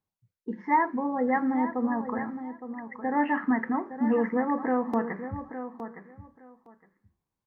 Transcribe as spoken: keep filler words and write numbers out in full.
І це було явною помилкою. Сторожа хмикнув, глузливо приохотив.